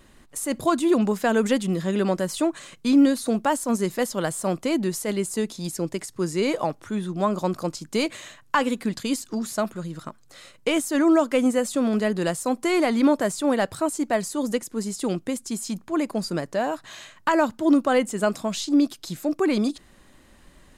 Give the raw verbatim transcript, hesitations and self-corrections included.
Ces produits ont beau faire l'objet d'une réglementation, ils ne sont pas sans effet sur la santé de celles et ceux qui y sont exposés en plus ou moins grande quantité, agricultrices ou simples riverains. Et selon l'Organisation mondiale de la santé, l'alimentation est la principale source d'exposition aux pesticides pour les consommateurs. Alors pour nous parler de ces intrants chimiques qui font polémique,